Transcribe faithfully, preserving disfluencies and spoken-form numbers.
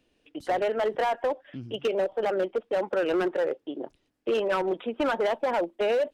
identificar el maltrato uh-huh. y que no solamente sea un problema entre vecinos. Sí, no, muchísimas gracias a ustedes